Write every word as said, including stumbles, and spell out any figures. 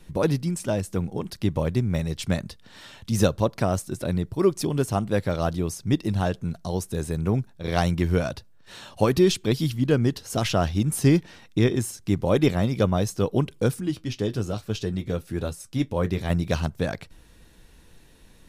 Gebäudedienstleistung und Gebäudemanagement. Dieser Podcast ist eine Produktion des Handwerkerradios mit Inhalten aus der Sendung Reingehört. Heute spreche ich wieder mit Sascha Hinze. Er ist Gebäudereinigermeister und öffentlich bestellter Sachverständiger für das Gebäudereinigerhandwerk.